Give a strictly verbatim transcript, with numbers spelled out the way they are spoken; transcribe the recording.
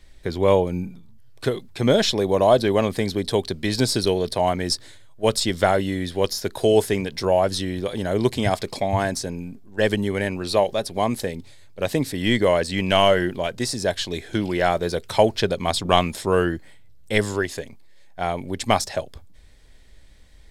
as well. And co- commercially, what I do, one of the things we talk to businesses all the time is, what's your values? What's the core thing that drives you? You know, looking after clients and revenue and end result, that's one thing. But I think for you guys, you know, like this is actually who we are. There's a culture that must run through everything, um, which must help.